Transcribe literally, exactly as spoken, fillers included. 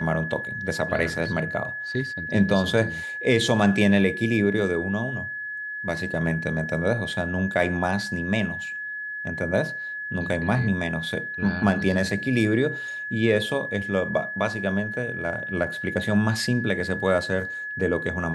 tomar un token, desaparece Claro, del sí. mercado. Sí, se entiende, se Entonces, entiende. eso mantiene el equilibrio de uno a uno, básicamente, ¿me entendés? O sea, nunca hay más ni menos, ¿entendés? Nunca hay más ni Increíble. menos, se m- Claro, mantiene ese sí. equilibrio y eso es lo, ba- básicamente la, la explicación más simple que se puede hacer de lo que es una